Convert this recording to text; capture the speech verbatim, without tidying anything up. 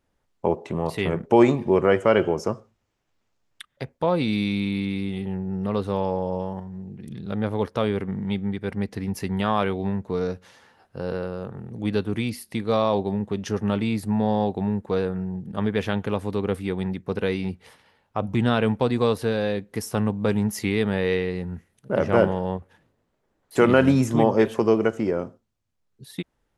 Ottimo, ottimo. E Sì. poi vorrai fare cosa? E poi, non lo so, la mia facoltà mi, per- mi- mi permette di insegnare o comunque eh, guida turistica o comunque giornalismo, o comunque mh, a me piace anche la fotografia, quindi potrei abbinare un po' di cose che stanno bene insieme e, Beh, bello. diciamo, sì, tu Giornalismo e invece? fotografia? Sì.